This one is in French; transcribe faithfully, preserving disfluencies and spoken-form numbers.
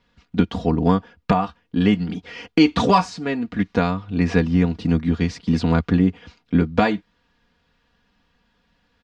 de trop loin par l'ennemi. Et trois semaines plus tard, les Alliés ont inauguré ce qu'ils ont appelé le bypass